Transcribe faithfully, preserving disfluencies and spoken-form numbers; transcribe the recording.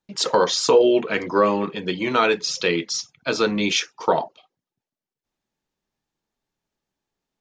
Beets are sold and grown in the United States as a niche crop.